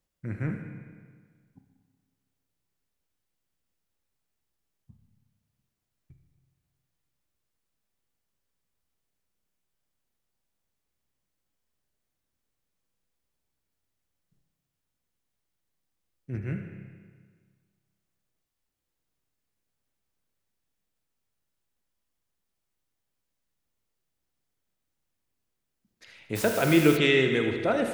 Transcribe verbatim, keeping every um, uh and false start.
Ujú. Ujú. Exacto. A mí lo que me gustaba de